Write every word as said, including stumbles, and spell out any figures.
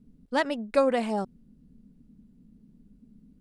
Let me go to hell.